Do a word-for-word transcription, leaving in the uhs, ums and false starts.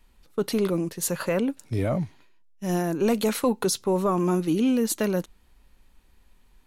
få tillgång till sig själv. Ja. Eh, lägga fokus på vad man vill istället.